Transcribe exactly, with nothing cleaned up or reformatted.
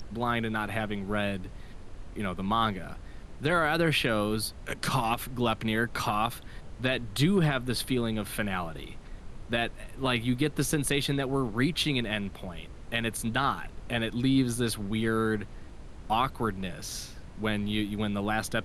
blind and not having read, you know, the manga. There are other shows, cough, Gleipnir, cough, that do have this feeling of finality. That, like, you get the sensation that we're reaching an end point, and it's not. And it leaves this weird awkwardness when you when the last episode